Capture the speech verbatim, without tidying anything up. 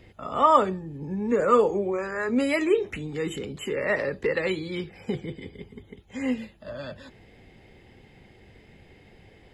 Oh, não, é meia limpinha, gente. É, peraí.